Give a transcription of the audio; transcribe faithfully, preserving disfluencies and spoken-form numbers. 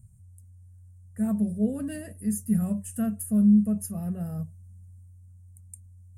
Gaborone ist die Hauptstadt von Botswana.